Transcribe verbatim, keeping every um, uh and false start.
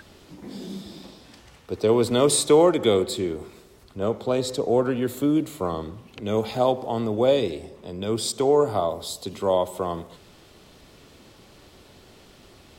But there was no store to go to, no place to order your food from, no help on the way, and no storehouse to draw from.